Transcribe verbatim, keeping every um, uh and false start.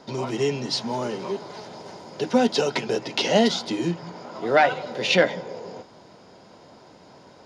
moving in this morning, but they're probably talking about the cash, dude. You're right, for sure.